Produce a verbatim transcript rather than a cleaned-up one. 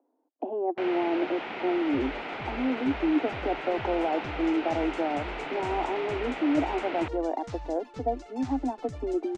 Hey everyone, it's Blaine. I'm releasing this Get Vocal live stream that I did. Now, I'm releasing it as a regular episode so that you have an opportunity